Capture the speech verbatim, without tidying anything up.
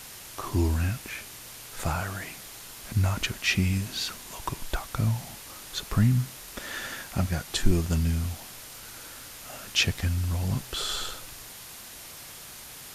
Cool Ranch, Fiery, Nacho Cheese, Loco Taco, Supreme. I've got two of the new uh, chicken roll-ups.